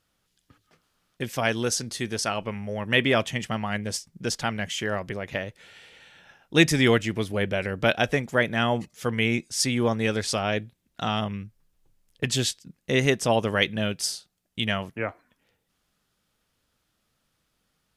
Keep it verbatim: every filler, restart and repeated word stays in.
if I listen to this album more, maybe I'll change my mind this this time next year. I'll be like, hey, Late to the Orgy was way better. But I think right now, for me, See You on the Other Side, um, it just, it hits all the right notes, you know. Yeah.